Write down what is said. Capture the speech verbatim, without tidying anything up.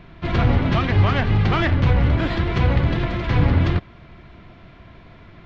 வாங்க வாங்க வாங்க.